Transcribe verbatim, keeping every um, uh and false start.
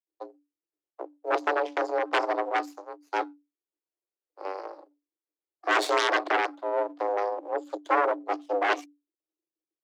Mas também faz uma coisa que eu não gosto, sabe? Eh, imaginar aquela tour também no futuro, aqui embaixo.